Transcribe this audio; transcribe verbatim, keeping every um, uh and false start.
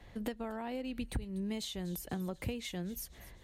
The variety between missions and locations